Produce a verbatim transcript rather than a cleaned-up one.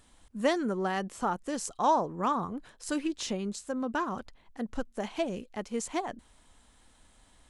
Then the lad thought this all wrong, so he changed them about and put the hay at his head.